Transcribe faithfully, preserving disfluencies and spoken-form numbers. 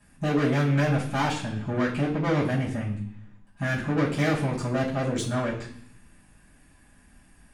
They were young men of fashion who were capable of anything, and who were careful to let others know it.